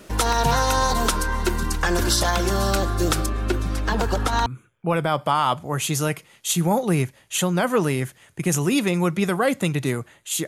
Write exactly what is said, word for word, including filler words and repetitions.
What about Bob? Where she's like, she won't leave. She'll never leave because leaving would be the right thing to do. She,